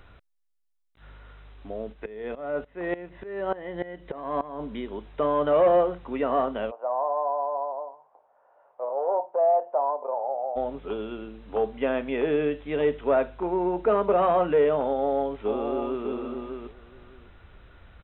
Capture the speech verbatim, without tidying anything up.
Mon père a fait faire un étang, biroute en or, couille en argent, ropette en bronze, vaut bien mieux tirer trois coups qu'en branler onze.